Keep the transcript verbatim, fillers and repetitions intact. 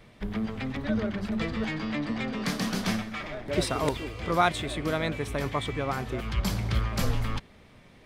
Chissà, oh, provarci sicuramente stai un passo più avanti.